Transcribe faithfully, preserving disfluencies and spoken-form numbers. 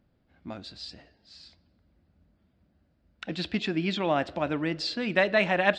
Moses says. I just picture the Israelites by the Red Sea. They, they had